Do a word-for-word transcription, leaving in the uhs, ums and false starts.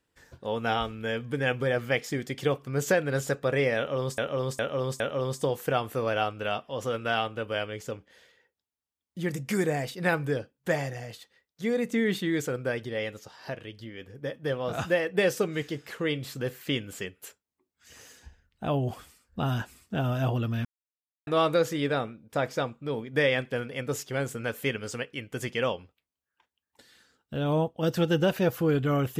Och när han, när den börjar växa ut i kroppen. Men sen när den separerar och de, och de, och de, och de står framför varandra. Och så den där andra börjar liksom, you're the good Ash and I'm the bad Ash. You're the two shoes och den där grejen. Så herregud. Det, det, var, ja. det, det är så mycket cringe så det finns inte. Oh, nej, ja, jag håller med. Å andra sidan, tacksamt nog, det är egentligen den enda sekvensen i den här filmen som jag inte tycker om. Ja, och jag tror att det är därför jag föredrar